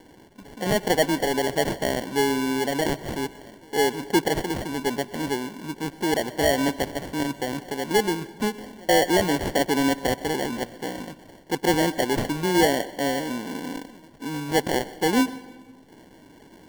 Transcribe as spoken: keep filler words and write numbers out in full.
la nostra capitolo della festa dei ragazzi eh, che trasferisce tutto da di, di cultura, che sarà la nostra trasferenza per gli adulti, eh, la messa per una stasera dal bastone, che presenta questi due eh, giocattoli